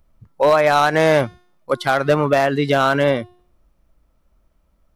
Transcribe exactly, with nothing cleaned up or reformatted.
ओ यान ओ छड़ दे मोबाइल दी जान।